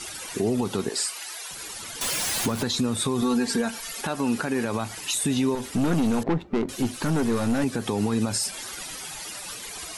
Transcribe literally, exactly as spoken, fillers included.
大事です。私の想像ですが、多分彼らは羊を野に残していったのではないかと思います。